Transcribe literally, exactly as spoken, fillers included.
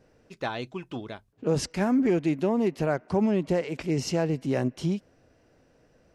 e cultura. Lo scambio di doni tra comunità ecclesiali di antichi